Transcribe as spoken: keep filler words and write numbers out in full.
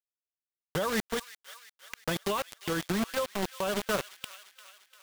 Very quick. Thanks a lot. Jerry Greenfield from Bible Church.